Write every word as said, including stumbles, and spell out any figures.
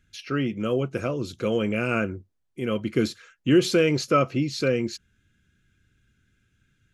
street know what the hell is going on, you know, because you're saying stuff, he's saying